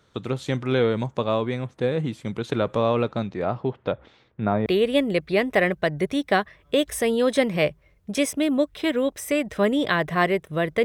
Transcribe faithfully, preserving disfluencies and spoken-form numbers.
Nosotros siempre le hemos pagado bien a ustedes y siempre se le ha pagado la cantidad justa. Nadie टेरियन लिप्यंतरण पद्धति का एक संयोजन है जिसमें मुख्य रूप से ध्वनि आधारित वर्तनी